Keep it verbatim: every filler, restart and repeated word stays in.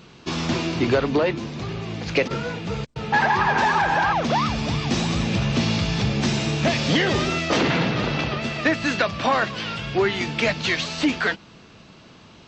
You got a blade? Let's get it. Hey, you! This is the part where you get your secret.